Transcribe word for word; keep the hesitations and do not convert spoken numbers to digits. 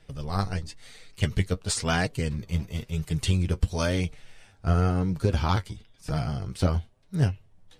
the lines can pick up the slack and, and, and continue to play um, good hockey. So, um, so, yeah.